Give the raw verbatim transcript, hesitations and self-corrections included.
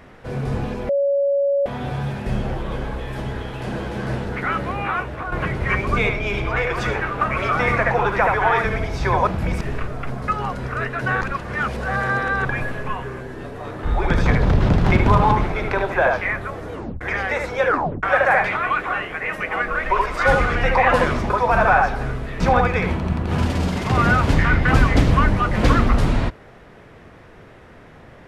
Ennemi éliminé, monsieur. Unité est à court de carburant et de munitions. Oui, monsieur. Déploiement d'unités de camouflage. Unité signale l'attaque. Position d'unité compromise. Retour à la base. Mission annulée.